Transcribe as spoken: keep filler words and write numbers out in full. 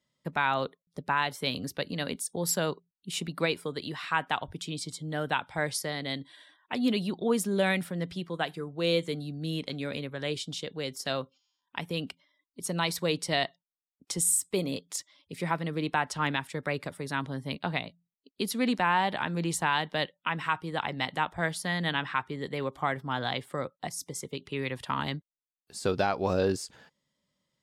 about the bad things, but, you know, it's also, you should be grateful that you had that opportunity to know that person. And, you know, you always learn from the people that you're with and you meet and you're in a relationship with. So I think it's a nice way to to spin it if you're having a really bad time after a breakup, for example, and think, okay, it's really bad, I'm really sad, but I'm happy that I met that person and I'm happy that they were part of my life for a specific period of time. So that was